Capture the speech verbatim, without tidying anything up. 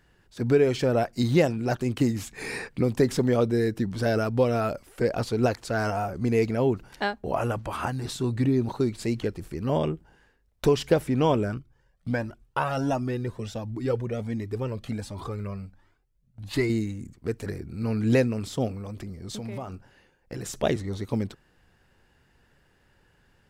Så började jag köra igen Latin Keys. Någonting som jag hade typ så här, bara för, alltså, lagt så här, mina egna ord. Ja. Och alla bara, han är så grym, sjukt. Så gick jag till final. Torska finalen. Men alla människor sa jag borde ha vunnit. Det var någon kille som sjöng någon Jay, vet du det, någon Lennon-sång någonting som okay. vann. Eller Spice Girls, jag kommer inte.